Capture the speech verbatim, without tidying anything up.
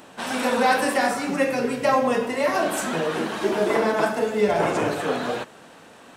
Fiindcă vrea să se asigure că nu-i dea o mătreață, că vremea noastră nu era nici în somn.